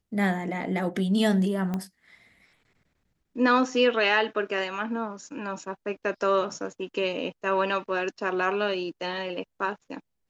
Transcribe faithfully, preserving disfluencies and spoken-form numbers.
nada, la, la opinión, digamos. No, sí, real, porque además nos, nos afecta a todos, así que está bueno poder charlarlo y tener el espacio.